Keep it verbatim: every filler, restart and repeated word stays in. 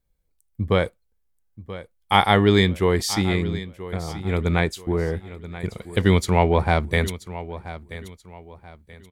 but but I, I really enjoy seeing, I really enjoy um, seeing you know, the nights where, you know, the nights you know, every once in a while we'll have dance. Every once in a while we'll have dance. Once in a while we'll have dance.